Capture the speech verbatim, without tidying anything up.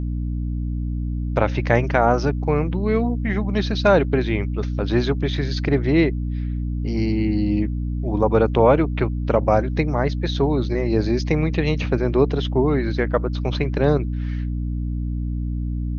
para ficar em casa quando eu julgo necessário, por exemplo. Às vezes eu preciso escrever e o laboratório que eu trabalho tem mais pessoas, né? E às vezes tem muita gente fazendo outras coisas e acaba desconcentrando.